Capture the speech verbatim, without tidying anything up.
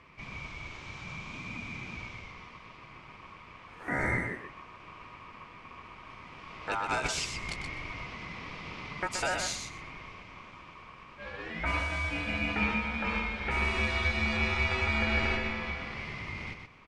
What's this?